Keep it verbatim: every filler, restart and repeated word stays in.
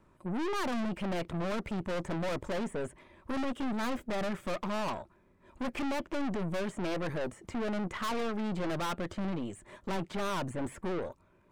We not only connect more people to more places, we're making life better for all. We're connecting diverse neighborhoods to an entire region of opportunities, like jobs and school.